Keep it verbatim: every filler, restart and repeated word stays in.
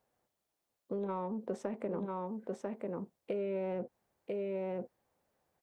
No, tú sabes que no. No, tú sabes que no. Eh, eh,